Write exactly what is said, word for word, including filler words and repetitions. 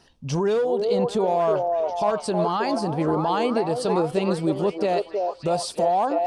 drilled into our hearts and minds and to be reminded of some of the things we've looked at thus far.